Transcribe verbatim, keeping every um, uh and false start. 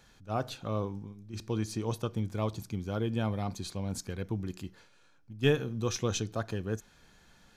dať k dispozícii ostatným zdravotníckym zariadeniam v rámci Slovenskej republiky. Kde došlo ešte k takej veci,